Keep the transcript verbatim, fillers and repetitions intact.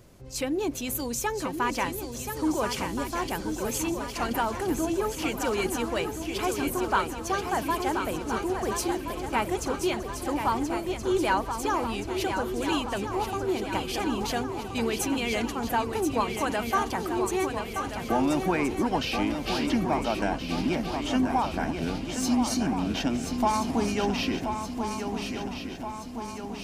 全面提速香港发展，通过产业发展和革新，创造更多优质就业机会。拆墙松绑，加快发展北部都会区，改革求变，从房屋、医疗、教育、社会福利等多方面改善民生，并为青年人创造更广阔的发展空间。我们会落实施政报告的理念，深化改革，心系民生，发挥优势。发挥优势。